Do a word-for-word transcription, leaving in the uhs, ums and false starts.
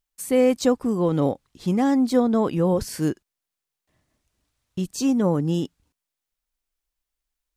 発生直後の避難所の様子。いちのに